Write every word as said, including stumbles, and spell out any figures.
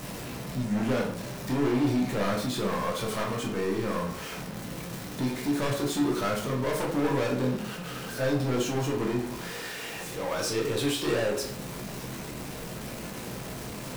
i Jylland, det er jo ikke helt gratis og, og så frem og tilbage, og det, det koster tid og kræfter. Hvorfor bruger du alle, den, alle de ressourcer på det? Jo, altså jeg, jeg synes det er et